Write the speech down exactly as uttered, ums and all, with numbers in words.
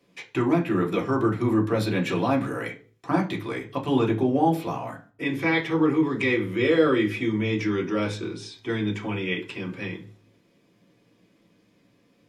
Director of the Herbert Hoover Presidential Library, practically a political wallflower. In fact, Herbert Hoover gave very few major addresses during the twenty-eight campaign.